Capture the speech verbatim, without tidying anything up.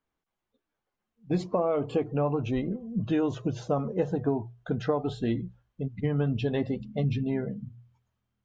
This biotechnology deals with some ethical controversy in human genetic engineering.